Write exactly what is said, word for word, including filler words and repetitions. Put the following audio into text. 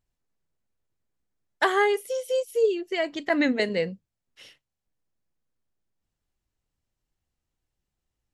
Ay, sí, sí, sí, sí, aquí también venden.